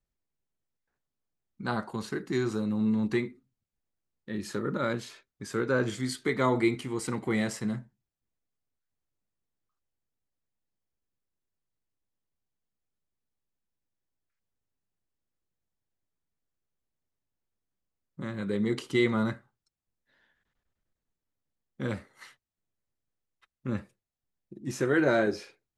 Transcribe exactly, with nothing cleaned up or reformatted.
Ah, com certeza. Não, não tem. É, isso é verdade. Isso é verdade. É difícil pegar alguém que você não conhece, né? É, daí meio que queima, né? É, é. Isso é verdade.